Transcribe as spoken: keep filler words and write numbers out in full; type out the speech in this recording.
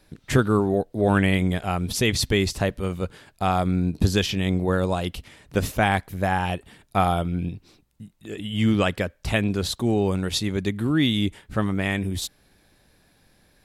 trigger war- warning, um, safe space type of um, positioning where like the fact that um, you like attend a school and receive a degree from a man who's